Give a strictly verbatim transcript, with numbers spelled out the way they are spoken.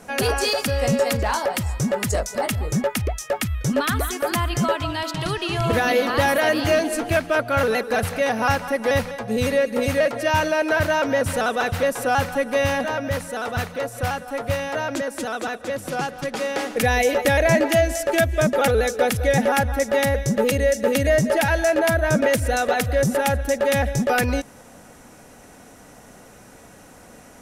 DJ Kanchan Raj Muzaffarpur मां Sheetla recording studio. Writer अंजेंस के पकड़ ले कस के हाथ गे, धीरे धीरे चालन रमेशवा के साथ गे, रमेशवा के साथ गे, रमेशवा के साथ गे। राइटर अंजेंस के पकड़ ले कस के हाथ गे, धीरे धीरे चालन रमेशवा के साथ गे। पानी